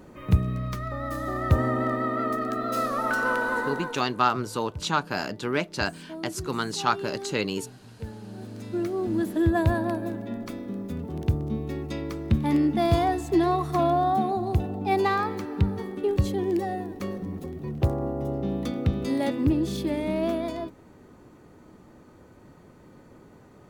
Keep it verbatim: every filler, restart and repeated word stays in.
We'll be joined by Mzor Chaka, director at Schoeman Chaka Attorneys. Room with love, and there's no hole in our future love. Let me share.